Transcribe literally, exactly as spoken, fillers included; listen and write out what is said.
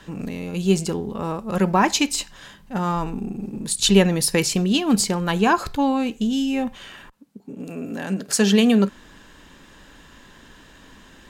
ездил рыбачить с членами своей семьи, он сел на яхту и, к сожалению,